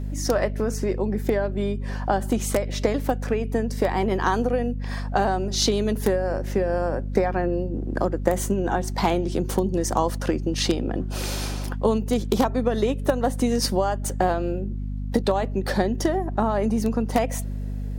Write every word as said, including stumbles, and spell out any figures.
So etwas wie ungefähr wie äh, sich stellvertretend für einen anderen ähm, schämen, für, für deren oder dessen als peinlich empfundenes Auftreten schämen. Und ich, ich habe überlegt dann, was dieses Wort ähm, bedeuten könnte äh, in diesem Kontext.